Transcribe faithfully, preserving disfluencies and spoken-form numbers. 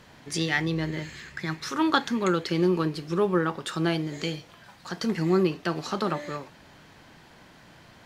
아니면은 그냥 푸른 같은 걸로 되는 건지 물어보려고 전화했는데 같은 병원에 있다고 하더라고요.